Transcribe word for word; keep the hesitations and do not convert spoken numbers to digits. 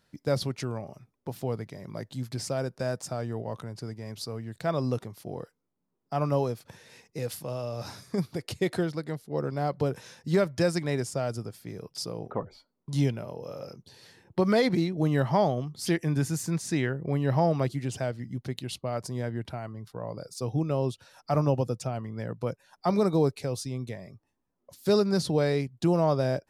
that's what you're on before the game. Like you've decided that's how you're walking into the game. So you're kind of looking for it. I don't know if if uh, the kicker's looking for it or not, but you have designated sides of the field. So, of course, you know, uh, but maybe when you're home, and this is sincere, when you're home, like you just have your, you pick your spots and you have your timing for all that. So who knows? I don't know about the timing there, but I'm going to go with Kelce and gang. Feeling this way, doing all that.